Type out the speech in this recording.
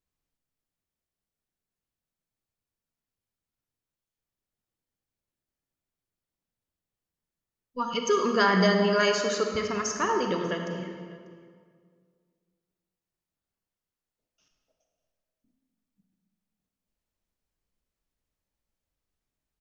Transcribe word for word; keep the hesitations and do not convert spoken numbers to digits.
Wah, itu nggak ada nilai susutnya sama sekali dong berarti ya?